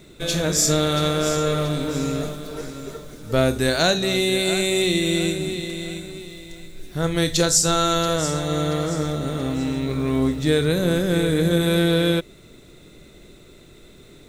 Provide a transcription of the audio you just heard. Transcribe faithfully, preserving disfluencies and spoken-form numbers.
کسم بعد علی همه کسم رو گرفت.